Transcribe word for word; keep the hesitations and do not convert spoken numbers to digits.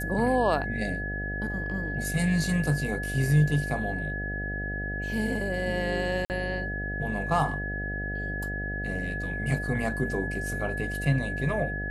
すごい。で、うんうん。先人たちが築いてきたもの、へえ。ものが、うん。えっと、脈々と受け継がれてきてんねんけど、